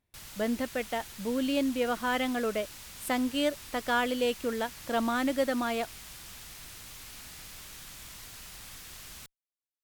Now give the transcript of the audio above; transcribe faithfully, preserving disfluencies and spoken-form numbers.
ബന്ധപ്പെട്ട ബൂലിയൻ വ്യവഹാരങ്ങളുടെ സങ്കീർ തകാളിലേക്കുള്ള ക്രമാനുഗതമായ